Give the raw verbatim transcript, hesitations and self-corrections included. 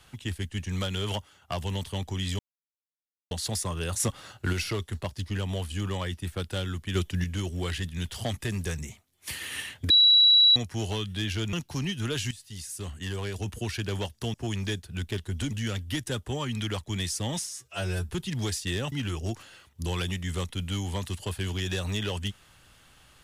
qui effectue une manœuvre avant d'entrer en collision en sens inverse. Le choc particulièrement violent a été fatal au pilote du deux roues âgé d'une trentaine d'années. Pour des jeunes inconnus de la justice. Il leur est reproché d'avoir tenté pour une dette de quelques deux dû un guet-apens à une de leurs connaissances, à la Petite Boissière, mille euros. Dans la nuit du vingt-deux au vingt-trois février dernier, leur victime